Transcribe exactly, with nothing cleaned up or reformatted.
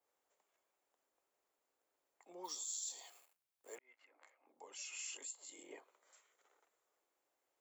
ужасы рейтинг больше шести